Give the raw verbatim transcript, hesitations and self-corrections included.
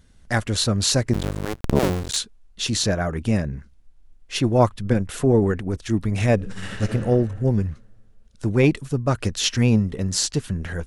After some seconds of repose, she set out again. She walked bent forward with drooping head, like an old woman. The weight of the bucket strained and stiffened her